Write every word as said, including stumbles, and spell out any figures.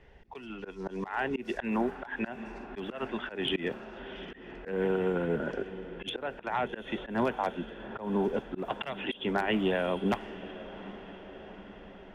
كل المعاني لأنه احنا في وزارة الخارجية جرت العادة في سنوات عديدة كونه الأطراف الاجتماعية ونقد